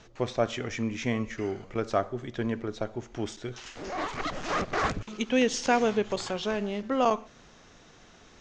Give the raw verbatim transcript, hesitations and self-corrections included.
w postaci osiemdziesięciu plecaków i to nie plecaków pustych. I tu jest całe wyposażenie, blok.